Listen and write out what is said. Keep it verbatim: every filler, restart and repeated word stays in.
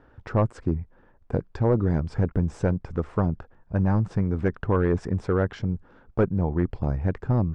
Trotsky that telegrams had been sent to the front announcing the victorious insurrection, but no reply had come.